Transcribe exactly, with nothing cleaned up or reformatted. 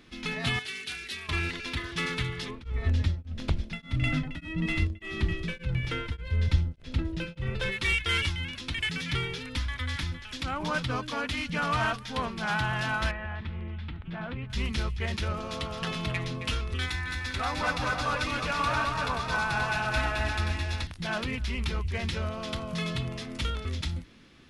Toko dijo apunga yani Dawiti no kendo Kawa toko dijo apunga Dawiti no kendo